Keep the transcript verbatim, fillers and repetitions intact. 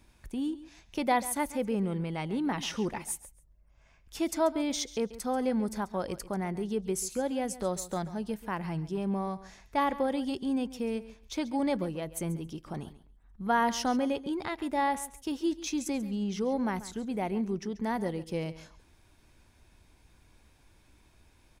که در سطح بین المللی مشهور است. کتابش ابطال متقاعد کننده بسیاری از داستان‌های فرهنگی ما درباره اینه که چگونه باید زندگی کنیم و شامل این عقیده است که هیچ چیز ویژه و مطلوبی در این وجود نداره که